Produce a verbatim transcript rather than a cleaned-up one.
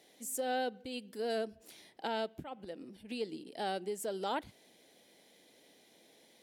It's a big uh, uh, problem, really. Uh, there's a lot